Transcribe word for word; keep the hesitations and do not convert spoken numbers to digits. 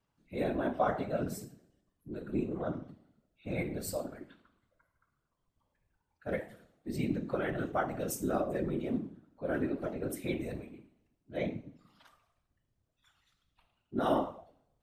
Here my particles, the green one, hate the solvent. Correct? You see, the colloidal particles love their medium, colloidal particles hate their medium. Right? Now,